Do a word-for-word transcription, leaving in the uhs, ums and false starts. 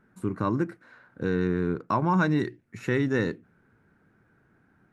mahsur kaldık. Ee, ama hani şey de